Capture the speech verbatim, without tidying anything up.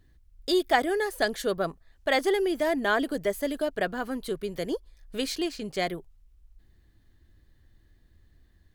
ఈ కరోనా సంక్షోభం ప్రజల మీద నాలుగు దశలుగా ప్రభావం చూపిందని విశ్లేషించారు.